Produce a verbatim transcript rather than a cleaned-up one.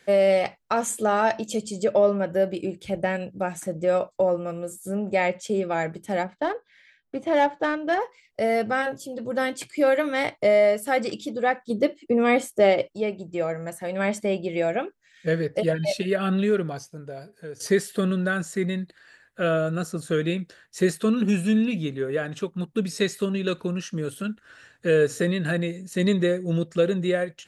e, asla iç açıcı olmadığı bir ülkeden bahsediyor olmamızın gerçeği var bir taraftan. Bir taraftan da e, ben şimdi buradan çıkıyorum ve e, sadece iki durak gidip üniversiteye gidiyorum mesela üniversiteye giriyorum. Evet, E, yani şeyi anlıyorum aslında. E, Ses tonundan senin e, nasıl söyleyeyim? Ses tonun hüzünlü geliyor. Yani çok mutlu bir ses tonuyla konuşmuyorsun. E, senin hani senin de umutların diğer